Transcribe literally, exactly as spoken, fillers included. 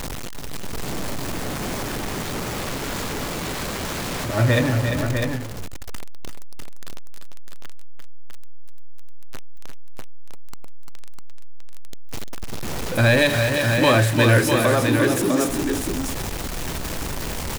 Dá ré, dá ré, dá ré. Ah, é? Ah, é? Bom, acho melhor você falar melhor você falar.